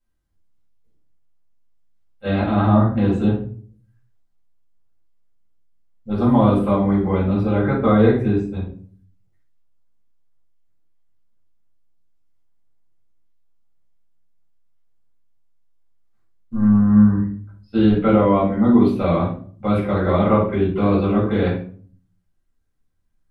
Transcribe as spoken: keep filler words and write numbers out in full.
Eh, ajá, ese. Ese modo está muy bueno. ¿Será que todavía existe? Mm, sí, pero a mí me gustaba. Pues cargaba rapidito, solo que